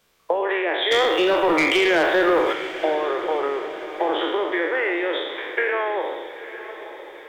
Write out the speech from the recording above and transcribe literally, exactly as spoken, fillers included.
obligación y no porque quieran hacerlo por, por, por sus propios medios, pero